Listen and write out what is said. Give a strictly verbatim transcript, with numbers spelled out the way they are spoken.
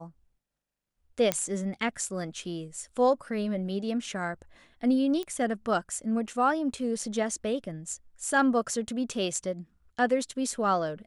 This is an excellent cheese, full cream and medium sharp, and a unique set of books in which Volume two suggests bacons. Some books are to be tasted, others to be swallowed,